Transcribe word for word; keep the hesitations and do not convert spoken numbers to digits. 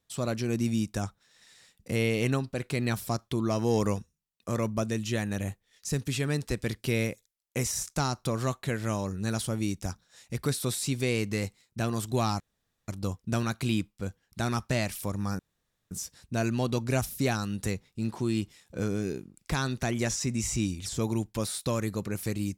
sua ragione di vita e, e non perché ne ha fatto un lavoro o roba del genere, semplicemente perché è stato rock and roll nella sua vita, e questo si vede da uno sguardo, da una clip, da una performance, dal modo graffiante in cui eh, canta gli A C/D C, il suo gruppo storico preferito.